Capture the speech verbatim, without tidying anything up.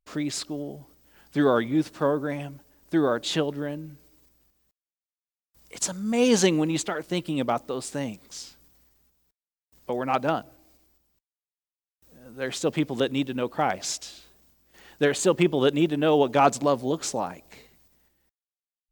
preschool, through our youth program, through our children. It's amazing when you start thinking about those things. But we're not done. There's still people that need to know Christ. There are still people that need to know what God's love looks like.